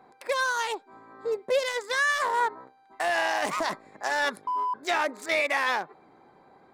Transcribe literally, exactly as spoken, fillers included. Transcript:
God! He beat us up! Uh, uh, John Cena!